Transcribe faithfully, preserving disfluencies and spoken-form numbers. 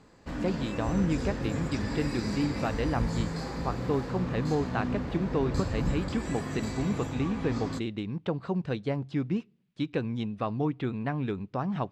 cái gì đó như các điểm dừng trên đường đi và để làm gì, hoặc tôi không thể mô tả cách chúng tôi có thể thấy trước một tình huống vật lý về một địa điểm trong không thời gian chưa biết, chỉ cần nhìn vào môi trường năng lượng toán học